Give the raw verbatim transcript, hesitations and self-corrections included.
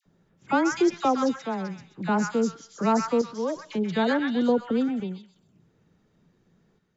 Francis Thomas Rhine, Gastos, Gastos Road, and Jalan Buloh Perindu.